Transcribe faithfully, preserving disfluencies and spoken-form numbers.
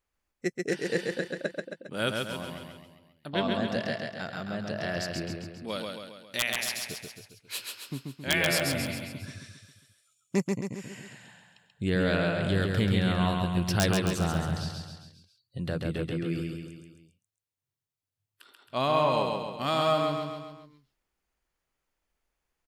That's fun. Oh, I meant to. I meant to ask you. What? what? Ask. Ask me. Your uh, your opinion on all the new title designs in W W E. Oh, um,